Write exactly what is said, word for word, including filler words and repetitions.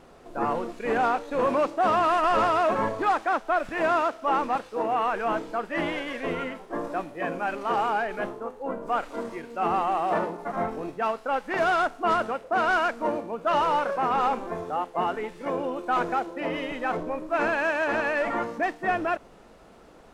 Da ustriaco mostrar, yo acá tardias pa martualho a tardiri, também merlai met tot udvar dirdau. Und jau trazias ma dort pecu muzarbam, da palit gruta castillas mun fei, met mer